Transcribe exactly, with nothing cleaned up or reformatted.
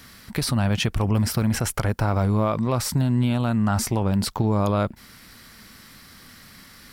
Aké sú najväčšie problémy, s ktorými sa stretávajú a vlastne nie len na Slovensku, ale